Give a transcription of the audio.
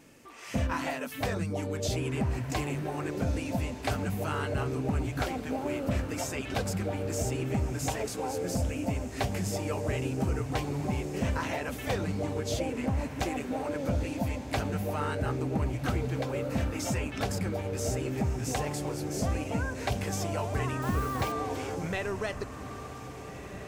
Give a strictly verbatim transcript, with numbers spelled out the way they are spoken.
I had a feeling you were cheating, didn't want to believe it. Come to find I'm the one you're creeping with. They say looks can be deceiving, the sex was misleading, cause he already put a ring on it. I had a feeling you were cheating, didn't want to believe it. Come to find I'm the one you're creeping with. They say looks can be deceiving, the sex was misleading, cause he already put a ring on it. Met her at the